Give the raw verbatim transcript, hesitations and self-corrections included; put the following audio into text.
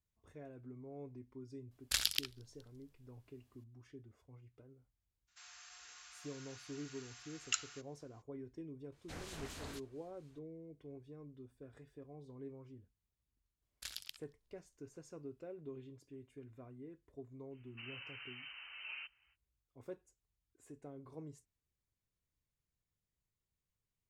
préalablement déposer une petite pièce de céramique dans quelques bouchées de frangipane. Si on en sourit volontiers, cette référence à la royauté nous vient tout de même de Charles le Roi dont on vient de faire référence dans l'Évangile. Cette caste sacerdotale d'origine spirituelle variée, provenant de lointains pays, en fait, c'est un grand mystère.